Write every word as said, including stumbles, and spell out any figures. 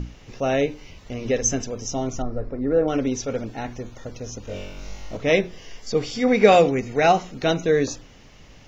play and get a sense of what the song sounds like, but you really want to be sort of an active participant. Okay? So here we go with Ralph Gunther's